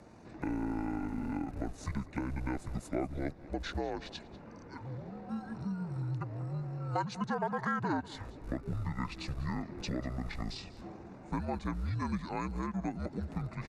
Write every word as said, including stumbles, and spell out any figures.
Äh, man viele kleine nervige Fragen hat. Man schnarcht. Man nicht miteinander redet. Man ungerecht zu mir und zu anderen Menschen ist. Wenn man Termine nicht einhält oder immer unpünktlich